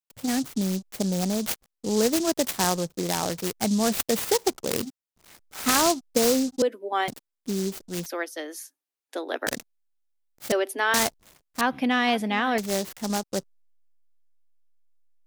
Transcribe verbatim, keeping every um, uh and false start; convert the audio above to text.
parents need to manage living with a child with food allergy, and more specifically, how they would want these resources delivered. So it's not, how can I as an allergist come up with